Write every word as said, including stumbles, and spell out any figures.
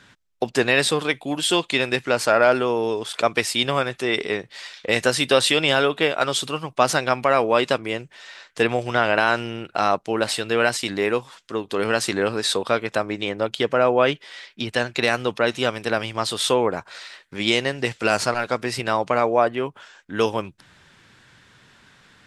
obtener esos recursos, quieren desplazar a los campesinos en este, eh, en esta situación y es algo que a nosotros nos pasa acá en Paraguay también. Tenemos una gran ah, población de brasileros, productores brasileros de soja que están viniendo aquí a Paraguay y están creando prácticamente la misma zozobra. Vienen, desplazan al campesinado paraguayo, los